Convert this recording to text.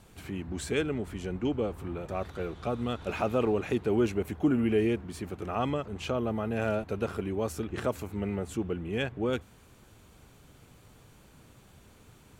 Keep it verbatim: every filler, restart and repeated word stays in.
في بوسالم وفي جندوبة في الساعات القادمة. الحذر والحيطة واجبة في كل الولايات بصفة عامة. إن شاء الله معناها تدخل يواصل يخفف من منسوب المياه. و